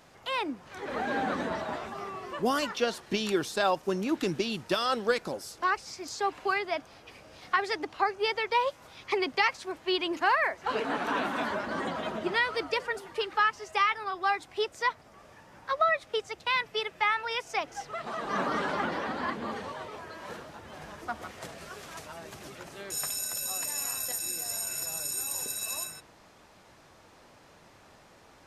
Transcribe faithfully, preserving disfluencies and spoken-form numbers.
In. Why just be yourself when you can be Don Rickles? Fox is so poor that I was at the park the other day, and the ducks were feeding her. You know the difference between Fox's dad and a large pizza? A large pizza can feed a family of six.